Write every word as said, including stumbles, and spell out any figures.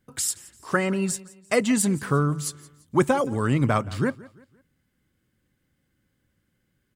crannies, edges, and curves without worrying about drip,